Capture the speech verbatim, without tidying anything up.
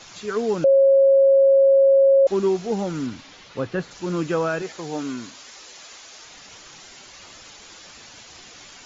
خاشعون قلوبهم وتسكن جوارحهم